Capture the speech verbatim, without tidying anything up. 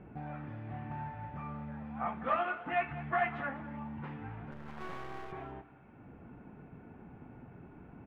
I'm gonna take a freight train